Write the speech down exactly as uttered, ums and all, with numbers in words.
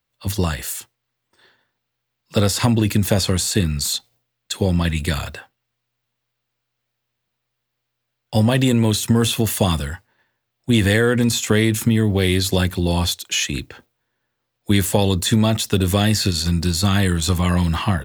of life. Let us humbly confess our sins to Almighty God. Almighty and most merciful Father, we have erred and strayed from your ways like lost sheep. We have followed too much the devices and desires of our own hearts.